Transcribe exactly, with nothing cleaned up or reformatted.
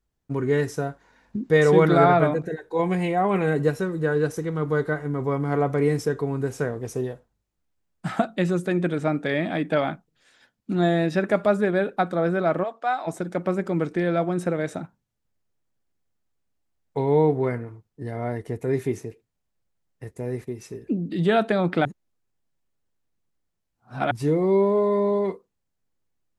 hamburguesa, pero Sí, bueno, de repente claro. te la comes y, ah, bueno, ya sé, ya, ya sé que me puede, ca- me puede mejorar la experiencia con un deseo, qué sé yo. Eso está interesante, ¿eh? Ahí te va. Eh, ser capaz de ver a través de la ropa o ser capaz de convertir el agua en cerveza. Oh, bueno, ya va, es que está difícil, está difícil. Yo la tengo clara. Yo